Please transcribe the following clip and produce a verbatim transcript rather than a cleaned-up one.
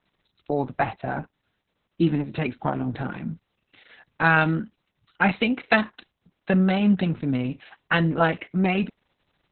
for the better, even if it takes quite a long time. Um, I think that the main thing for me, and like maybe